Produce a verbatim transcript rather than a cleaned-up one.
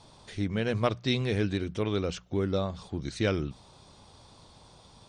Jiménez Martín es el director de la Escuela Judicial.